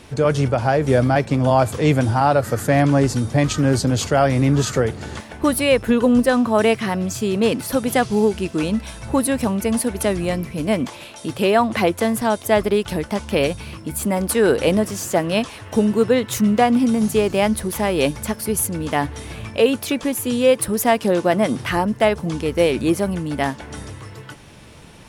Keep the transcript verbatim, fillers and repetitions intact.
Dodgy behaviour making life even harder for families and pensioners in Australian industry. 호주의 불공정 거래 감시 및 소비자 보호기구인 호주경쟁소비자위원회는 이 대형 발전 사업자들이 결탁해 이 지난주 에너지 시장에 공급을 중단했는지에 대한 조사에 착수했습니다. 에이씨씨씨의 조사 결과는 다음 달 공개될 예정입니다.